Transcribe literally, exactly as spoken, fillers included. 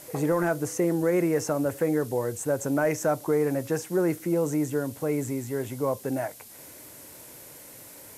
because you don't have the same radius on the fingerboard. So that's a nice upgrade, and it just really feels easier and plays easier as you go up the neck.